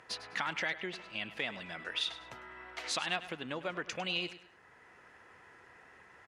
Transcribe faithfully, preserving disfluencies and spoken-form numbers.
contractors, and family members. Sign up for the November twenty-eighth